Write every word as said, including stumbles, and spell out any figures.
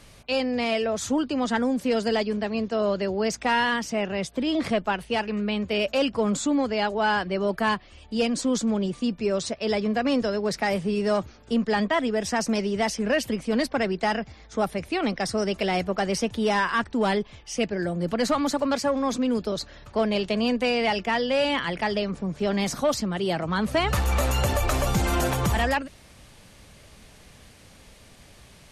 En eh, los últimos anuncios del Ayuntamiento de Huesca se restringe parcialmente el consumo de agua de boca y en sus municipios. El Ayuntamiento de Huesca ha decidido implantar diversas medidas y restricciones para evitar su afección en caso de que la época de sequía actual se prolongue. Por eso vamos a conversar unos minutos con el teniente de alcalde, alcalde en funciones, José María Romance, para hablar de